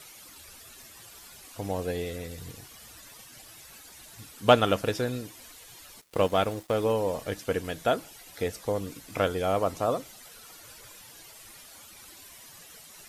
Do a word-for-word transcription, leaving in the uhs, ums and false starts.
como de... Bueno, le ofrecen probar un juego experimental que es con realidad avanzada.